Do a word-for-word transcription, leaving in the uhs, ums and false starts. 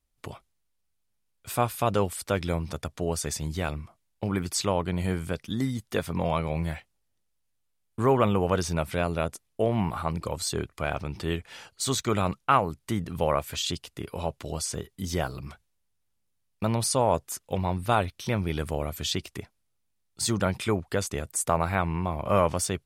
på. Faffa hade ofta glömt att ta på sig sin hjälm och blivit slagen i huvudet lite för många gånger. Roland lovade sina föräldrar att om han gav sig ut på äventyr så skulle han alltid vara försiktig och ha på sig hjälm. Men de sa att om han verkligen ville vara försiktig så gjorde han klokast i att stanna hemma och öva sig